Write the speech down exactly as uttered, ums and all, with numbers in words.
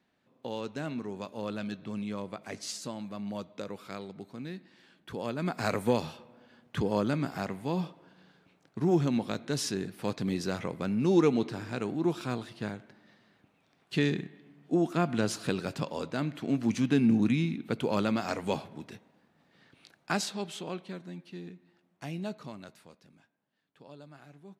آدم رو و عالم دنیا و اجسام و ماده رو خلق بکنه تو عالم ارواح. تو عالم ارواح روح مقدس فاطمه زهرا و نور مطهر او رو خلق کرد که او قبل از خلقت آدم تو اون وجود نوری و تو عالم ارواح بوده. اصحاب سوال کردن که اینا کانت فاطمه، تو عالم ارواح